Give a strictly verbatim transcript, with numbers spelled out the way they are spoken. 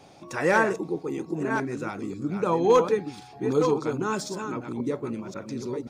tayari uko kwenye kumi na nane za adui. Muda wote unaweza ukanaswa na kuingia kwenye matatizo